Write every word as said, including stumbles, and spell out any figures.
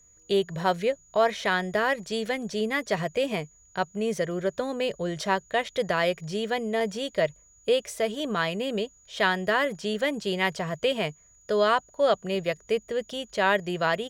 एक भव्य और शानदार जीवन जीना चाहते हैं, अपनी ज़रूरतों में उलझा कष्टदायक जीवन न जीकर, एक सही मायने में शानदार जीवन जीना चाहते हैं, तो आपको अपने व्यक्तित्व की चारदीवारी